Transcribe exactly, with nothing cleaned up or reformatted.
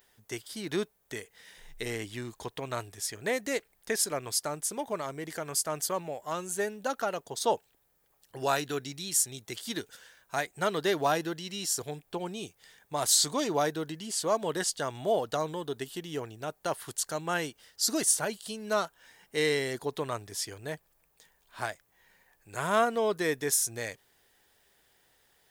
できるっていうことなんですよね。で、テスラのスタンスもこのアメリカのスタンスはもう安全だからこそワイドリリースにできる。はい、なのでワイドリリース本当にまあすごいワイドリリースはもうレスちゃんもダウンロードできるようになったふつかまえ、すごい最近な、えー、ことなんですよね。はい。なのでですね、